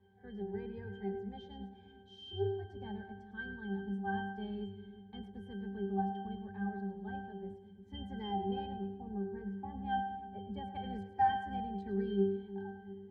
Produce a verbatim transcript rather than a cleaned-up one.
and radio transmissions. She put together a timeline of his last days and specifically the last twenty-four hours of the life of this Cincinnati native, a former Reds farmhand. Jessica, it is fascinating to read.